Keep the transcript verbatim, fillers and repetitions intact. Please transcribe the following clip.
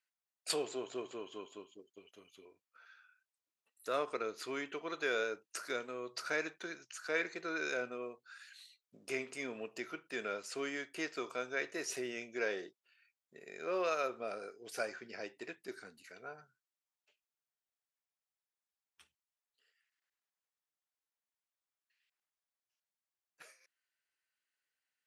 そうそうそうそうそうそうそうそうそうそう。だからそういうところでは、つかあの、使えると使えるけど、あの、現金を持っていくっていうのは、そういうケースを考えてせんえんぐらい、え、は、まあ、お財布に入ってるっていう感じかな。